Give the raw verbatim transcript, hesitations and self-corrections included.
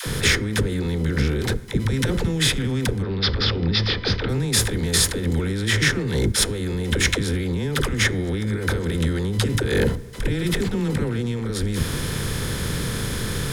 наращивает военный бюджет и поэтапно усиливает обороноспособность страны, стремясь стать более защищенной с военной точки зрения от ключевого игрока в регионе Китая. Приоритетным направлением развития